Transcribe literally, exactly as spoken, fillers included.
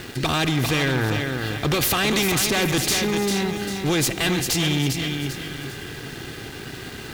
body there, but finding instead the tomb was empty.